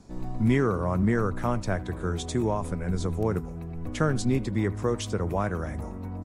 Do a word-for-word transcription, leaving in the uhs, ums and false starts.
Mirror-on-mirror contact occurs too often and is avoidable. Turns need to be approached at a wider angle.